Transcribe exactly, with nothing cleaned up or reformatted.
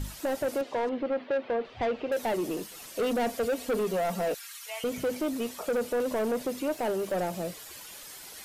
বাসাতে কম দূরত্বের পথ সাইকেলে পাড়ি দিন, এই বার্তাকে ছড়িয়ে দেওয়া হয়। র্যালি শেষে বৃক্ষরোপণ কর্মসূচিও পালন করা হয়।